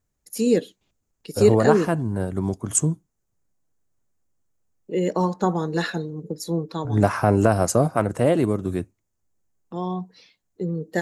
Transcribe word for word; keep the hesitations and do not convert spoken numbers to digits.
كتير، كتير هو قوي. لحن لأم كلثوم؟ إيه، اه طبعا لحن ام كلثوم طبعا. لحن لها صح؟ أنا بتهيألي برضو كده. اه انت